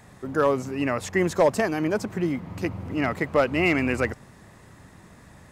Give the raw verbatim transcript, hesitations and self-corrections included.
Girls, you know, Scream Skull ten. I mean, that's a pretty kick, you know, kick butt name, and there's like